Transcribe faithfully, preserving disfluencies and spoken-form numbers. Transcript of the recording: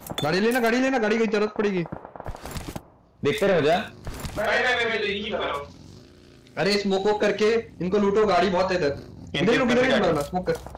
गाड़ी लेना गाड़ी लेना गाड़ी की जरूरत पड़ेगी। देखते रहो जा। नहीं नहीं नहीं यही करो। अरे स्मोक करके इनको लूटो, गाड़ी बहुत है इधर। इधर रुक इधर मरना स्मोक कर।